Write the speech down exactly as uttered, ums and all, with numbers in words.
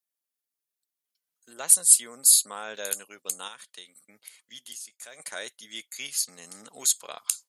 Lassen Sie uns mal darüber nachdenken, wie diese Krankheit, die wir Krise nennen, ausbrach.